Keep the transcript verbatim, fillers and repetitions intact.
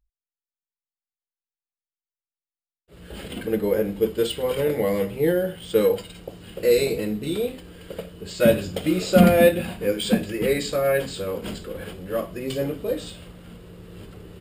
I'm going to go ahead and put this one in while I'm here. So A and B. This side is the B side, the other side is the A side, so let's go ahead and drop these into place.